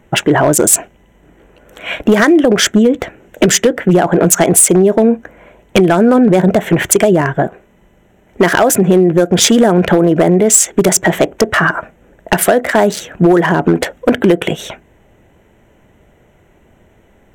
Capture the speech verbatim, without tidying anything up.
Schauspielhauses. Die Handlung spielt, im Stück wie auch in unserer Inszenierung, in London während der fünfziger Jahre. Nach außen hin wirken Sheila und Tony Bendis wie das perfekte Paar. Erfolgreich, wohlhabend und glücklich.